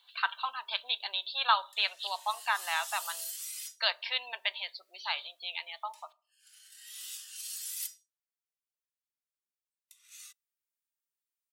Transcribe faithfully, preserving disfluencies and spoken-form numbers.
ขัดข้องทางเทคนิคอันนี้ที่เราเตรียมตัวป้องกันแล้วแต่มันเกิดขึ้นมันเป็นเหตุสุดวิสัยจริงๆอันนี้ต้องขอ